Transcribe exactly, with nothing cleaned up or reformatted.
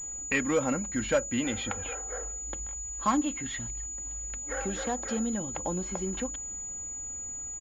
Ebru Hanım, Kürşat Bey'in eşidir. Hangi Kürşat? Kürşat Cemiloğlu, onu sizin çok...